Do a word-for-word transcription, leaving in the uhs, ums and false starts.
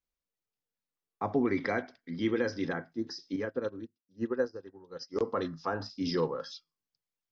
Ha publicat llibres didàctics i ha traduït llibres de divulgació per a infants i joves.